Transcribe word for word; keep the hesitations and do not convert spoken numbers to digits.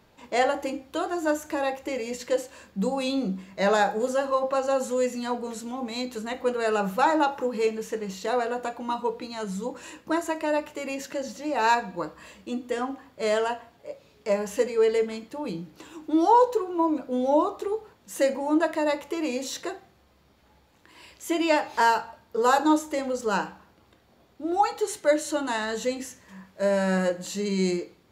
Ela tem todas as características do yin. Ela usa roupas azuis em alguns momentos, né? Quando ela vai lá para o reino celestial, ela está com uma roupinha azul com essas características de água. Então, ela é, seria o elemento yin. Um outro, um outro segunda característica seria, a, lá nós temos lá muitos personagens uh, de...